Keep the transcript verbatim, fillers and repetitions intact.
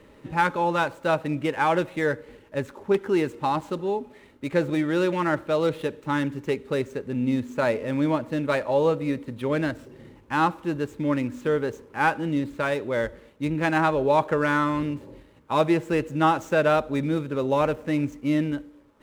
pack all that stuff and get out of here as quickly as possible, because we really want our fellowship time to take place at the new site. And we want to invite all of you to join us after this morning's service at the new site, where you can kind of have a walk around. Obviously, it's not set up. We moved a lot of things in